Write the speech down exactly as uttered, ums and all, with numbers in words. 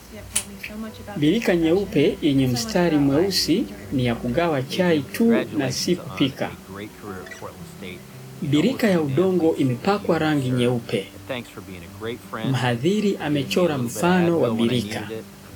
Birika nyeupe yenye mstari mweusi ni ya kugawa chai tu na si kupika. Birika ya udongo imepakwa rangi nyeupe. Mhadhiri amechora mfano wa birika.